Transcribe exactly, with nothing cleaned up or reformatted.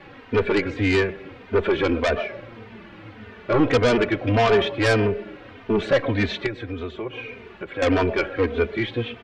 na freguesia da Feijão de Baixo. A única banda que comemora este ano um século de existência nos Açores, a Filharmónica Recreio dos Artistas,